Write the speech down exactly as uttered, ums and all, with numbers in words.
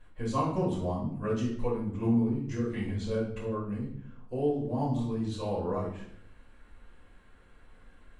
His uncle's one, Reggie put in gloomily, jerking his head toward me. Old Walmsley's all right.